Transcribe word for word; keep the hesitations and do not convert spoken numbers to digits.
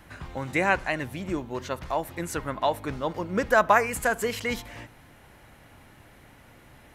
Und der hat eine Videobotschaft auf Instagram aufgenommen und mit dabei ist tatsächlich